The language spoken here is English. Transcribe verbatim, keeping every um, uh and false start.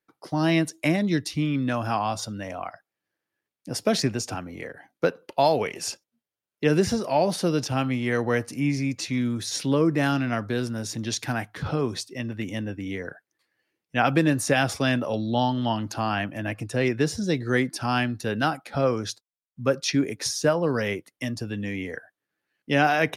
clients and your team know how awesome they are, especially this time of year, but always. You know, this is also the time of year where it's easy to slow down in our business and just kind of coast into the end of the year. You know, I've been in SaaS land a long, long time, and I can tell you this is a great time to not coast, but to accelerate into the new year. Yeah, you know, I